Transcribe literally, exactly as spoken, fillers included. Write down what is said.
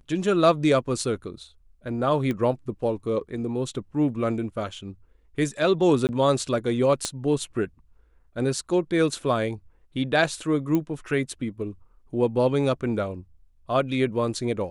Ginger loved the upper circles, and now he romped the polka in the most approved London fashion. His elbows advanced like a yacht's bowsprit, and his coattails flying, he dashed through a group of tradespeople who were bobbing up and down, hardly advancing at all.